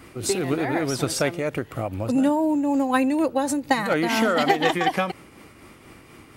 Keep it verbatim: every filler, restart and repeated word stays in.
It was, it, it was a psychiatric problem, wasn't it? No, no, no. I knew it wasn't that. Are you sure? I mean, if you come.